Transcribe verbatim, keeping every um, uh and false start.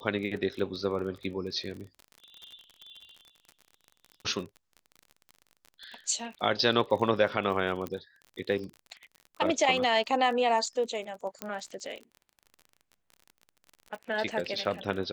ওখানে গিয়ে দেখলে বুঝতে পারবেন কি বলেছি আমি। শুন, আচ্ছা আর যেন কখনো দেখা না হয় আমাদের, এটাই আমি চাই প্রার্থনা। না, এখানে আমি আর আসতেও চাই না, কখনো আসতে চাই না। আপনারা ঠিক আছে, থাকেন এখানে। সাবধানে